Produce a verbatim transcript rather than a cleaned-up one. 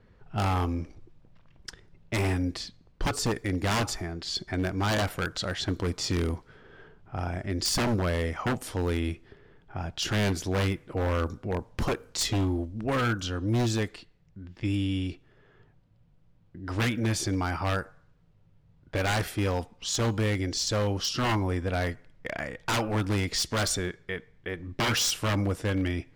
um, and puts it in God's hands, and that my efforts are simply to, uh, in some way, hopefully, uh, translate or or put to words or music the greatness in my heart that I feel so big and so strongly that I, I outwardly express it. It it bursts from within me.